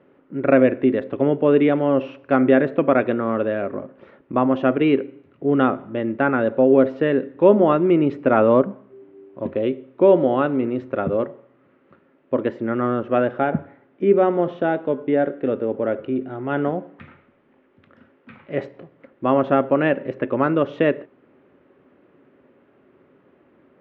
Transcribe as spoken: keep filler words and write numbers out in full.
revertir esto? ¿Cómo podríamos cambiar esto para que no nos dé error? Vamos a abrir una ventana de PowerShell como administrador, ¿ok? Como administrador, porque si no, no nos va a dejar. Y vamos a copiar, que lo tengo por aquí a mano, esto. Vamos a poner este comando set